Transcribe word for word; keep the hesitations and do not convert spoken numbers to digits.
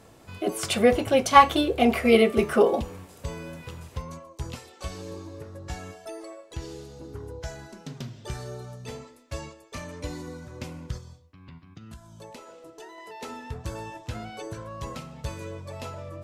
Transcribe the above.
It's terrifically tacky and creatively cool.